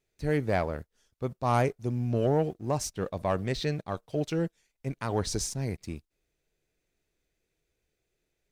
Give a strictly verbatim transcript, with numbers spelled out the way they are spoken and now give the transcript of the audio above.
valor, but by the moral luster of our mission, our culture, and our society.